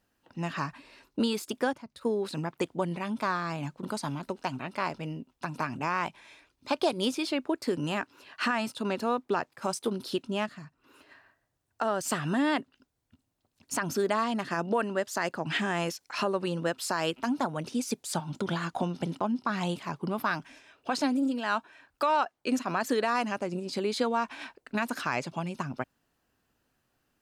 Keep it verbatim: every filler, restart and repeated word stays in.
นะคะมีสติกเกอร์แทททูสำหรับติดบนร่างกายนะคุณก็สามารถตกแต่งร่างกายเป็นต่างๆได้แพ็กเกจนี้ที่ฉันพูดถึงเนี่ย Heinz Tomato Blood Costume Kit เนี่ยค่ะเอ่อสามารถสั่งซื้อได้นะคะบนเว็บไซต์ของ Heinz Halloween เว็บไซต์ตั้งแต่วันที่สิบสองตุลาคมเป็นต้นไปค่ะคุณผู้ฟังเพราะฉะนั้นจริงๆแล้วก็ยังสามารถซื้อได้นะคะแต่จริงๆเชอรี่เชื่อว่าน่าจะขายเฉพาะในต่างประเทศ